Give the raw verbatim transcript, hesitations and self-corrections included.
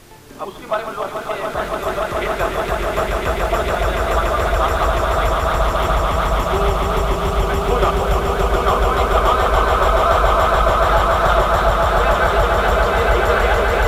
अब उसके बारे में